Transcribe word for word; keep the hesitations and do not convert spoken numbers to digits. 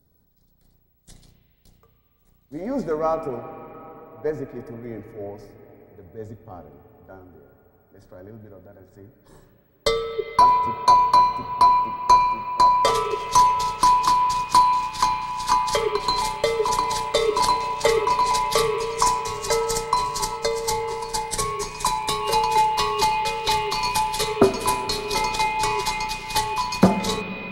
We use the rattle basically to reinforce the basic pattern down there. Let's try a little bit of that and see.